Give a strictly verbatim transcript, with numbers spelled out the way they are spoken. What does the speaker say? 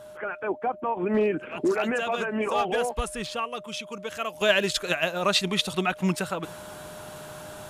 كنعطيو أربعطاش ميل ولا مية ميل اورو. بيان سباسي ان شاء الله كلشي يكون بخير. اخويا علي رشيد بغيتش تاخذوا معك في المنتخب.